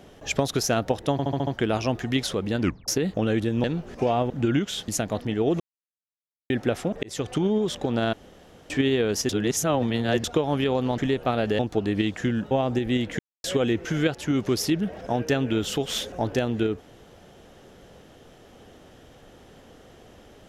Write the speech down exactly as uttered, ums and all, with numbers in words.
Je pense que c'est important que l'argent public soit bien dépensé. On a eu des demandes pour avoir de luxe, cinquante mille euros, le plafond. Et surtout, ce qu'on a tué, c'est de laisser ça. On met un score environnemental par l'A D E M pour des véhicules, pour avoir des véhicules qui soient les plus vertueux possibles en termes de sources, en termes de